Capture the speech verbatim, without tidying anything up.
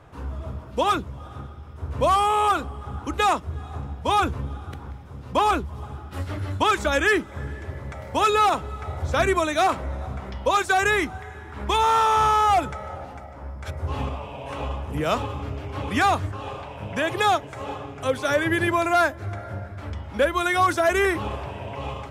बोल बोल उठना, बोल बोल बोल शायरी, बोलना, शायरी बोलेगा, बोल शायरी, बोल। रिया रिया देखना, अब शायरी भी नहीं बोल रहा है, नहीं बोलेगा वो शायरी।